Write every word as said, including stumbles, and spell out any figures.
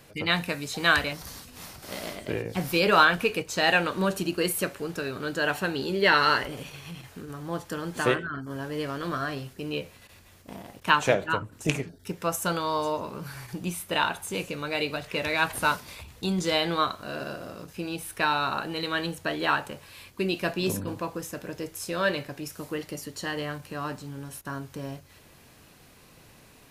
neanche avvicinare. Eh, sì. È vero anche che c'erano, molti di questi appunto avevano già la famiglia, eh, ma molto lontana, sì. non la vedevano mai, quindi eh, capita certo. sì, che... che possano distrarsi e che magari qualche ragazza ingenua eh, finisca nelle mani sbagliate. Quindi capisco mm. un po' questa protezione, capisco quel che succede anche oggi, nonostante